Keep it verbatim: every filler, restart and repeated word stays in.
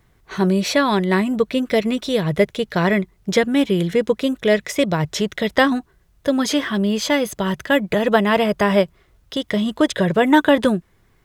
हमेशा online booking करने की आदत के कारण जब मैं रेलवे बुकिंग क्लर्क से बातचीत करता हूँ, तो मुझे हमेशा इस बात का डर बना रहता है कि कहीं कुछ गड़बड़ न कर दूँ।